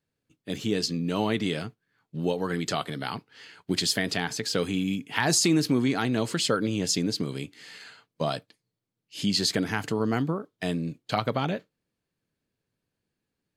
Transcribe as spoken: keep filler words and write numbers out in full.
and he has no idea what we're going to be talking about, which is fantastic. So he has seen this movie. I know for certain he has seen this movie, but he's just going to have to remember and talk about it